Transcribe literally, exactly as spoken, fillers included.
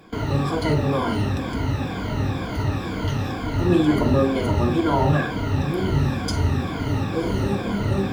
มึงเข้าใจกูหน่อยก็มีอยู่กับมึงเนี่ยสองคนพี่น้องอ่ะ